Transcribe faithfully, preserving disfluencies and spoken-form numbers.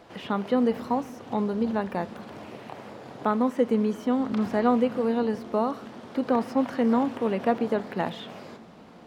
champion de France en deux mille vingt-quatre. Pendant cette émission, nous allons découvrir le sport tout en s'entraînant pour le Capital Clash.